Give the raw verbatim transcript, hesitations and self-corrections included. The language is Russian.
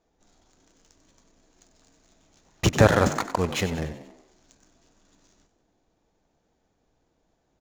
пидараска конченная